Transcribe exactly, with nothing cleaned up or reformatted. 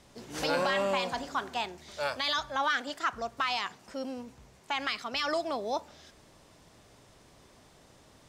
ไปอยู่บ้านแฟนเขาที่ขอนแก่นในระหว่างที่ขับรถไปอ่ะคือแฟนใหม่เขาไม่เอาลูกหนู